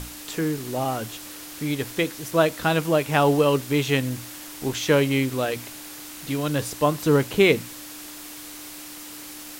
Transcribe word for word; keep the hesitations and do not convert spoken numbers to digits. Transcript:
too large for you to fix. It's like kind of like how World Vision will show you, like, do you want to sponsor a kid?